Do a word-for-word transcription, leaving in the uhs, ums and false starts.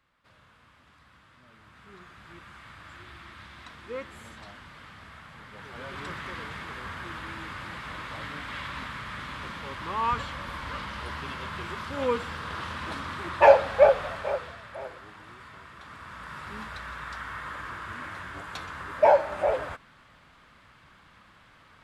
Marsch! Fuß!